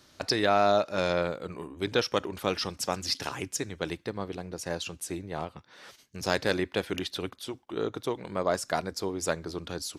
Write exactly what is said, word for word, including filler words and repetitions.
hatte ja äh, einen Wintersportunfall schon zwanzig dreizehn. Überlegt er mal, wie lange das her ist, schon zehn Jahre. Und seither lebt er völlig zurückgezogen und man weiß gar nicht so, wie sein Gesundheitszustand